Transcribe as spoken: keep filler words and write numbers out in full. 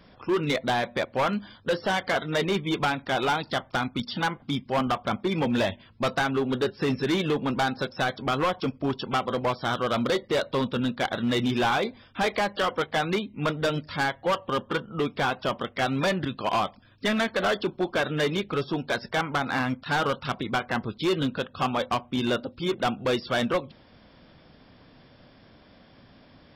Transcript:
ครุ่นเนี่ยได้แปะป้อนโดยสาการในนี้วีบานการล้างจับต่างปีชนะปีปอนดับกันปีมุมเลยบตามลูกมันเด็ดเซนซอรี่ลูกมันบานศึกษาจะบาลอดจมปูจะบาบรบสารดำเร็จเตะตรงตัวหนึ่งการในนี้หลายให้การจอบประกันนี้มันดังทากอดประพฤติโดยการจอบประกันแม่นหรือกอดอย่างนั้นก็ได้จมปูการในนี้กระทรวงเกษตรกรรมบานอ่างท้ารถทับปีบาการผู้เชี่ยวหนึ่งเกิดคอมไอออกปีเลตพีบดำใบสวายโรค